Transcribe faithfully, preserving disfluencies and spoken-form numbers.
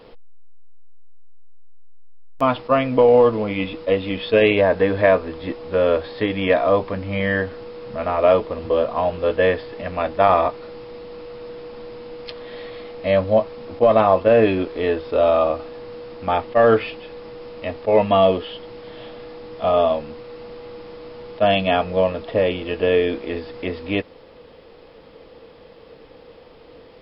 My springboard, we, as you see, I do have the, the Cydia open here, well, not open, but on the desk in my dock. And what what I'll do is uh, my first and foremost um, thing I'm going to tell you to do is is get